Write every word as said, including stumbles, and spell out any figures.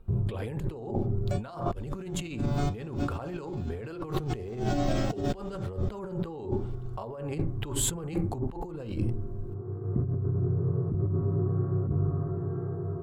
క్లయింట్తో నా పని గురించి నేను గాలిలో మేడలు కొడుతుంటే ఒప్పందం రద్దవడంతో అవన్నీ తుస్సుమని కుప్పకూలాయి.